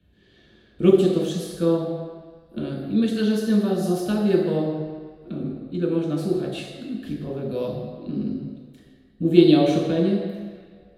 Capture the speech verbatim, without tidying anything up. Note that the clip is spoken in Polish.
Róbcie to wszystko i myślę, że z tym Was zostawię, bo ile można słuchać klipowego mówienia o Chopinie.